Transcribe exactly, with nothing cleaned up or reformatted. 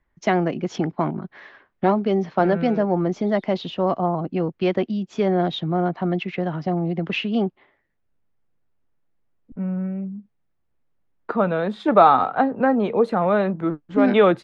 这样的一个情况嘛。然后变，反正变成我们现在开始说，哦，有别的意见啊什么了，他们就觉得好像有点不适应。嗯，可能是吧。哎，那你，我想问，比如说你有